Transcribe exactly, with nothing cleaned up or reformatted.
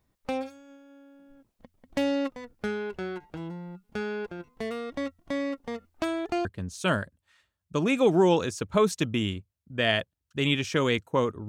Concern. The legal rule is supposed to be that they need to show a, quote,